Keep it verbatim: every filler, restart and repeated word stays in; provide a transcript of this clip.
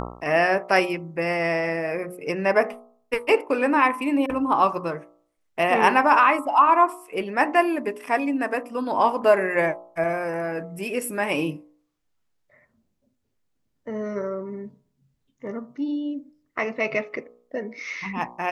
آه طيب، آه النباتات كلنا عارفين ان هي لونها اخضر. آه انا مم. بقى عايزة اعرف المادة اللي بتخلي النبات لونه اخضر. آه دي اسمها ايه؟ أم... يا ربي، حاجة فيها كاف كده، استنى. ه-